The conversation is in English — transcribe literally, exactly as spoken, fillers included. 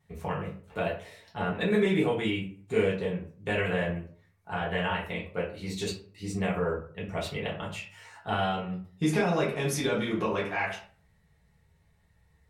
for me. But um, and then maybe he'll be good and better than uh, than I think. But he's just he's never impressed me that much. Um, he's kind of like M C W, but like action.